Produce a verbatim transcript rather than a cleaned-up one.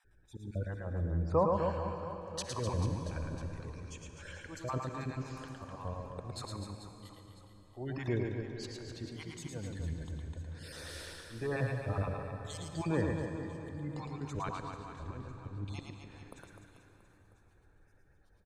진단을 하면서 직업은 잘 만들게 해주죠. 그리고 저한테는 골디를 일 주년 전입니다. 근데 이분의 이분을 좋아하지 않는다면